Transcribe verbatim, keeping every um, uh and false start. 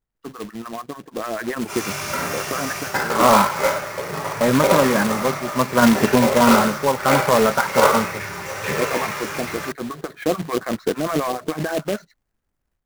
تضرب لان معظمها تبقى جنبه كده اه طيب مثلا يعني البادجت مثلا تكون كام يعني فوق الخمسة ولا تحت الخمسة؟ طبعا فوق الخمسة في البادجت الشرط فوق الخمسة انما لو هتروح دهب بس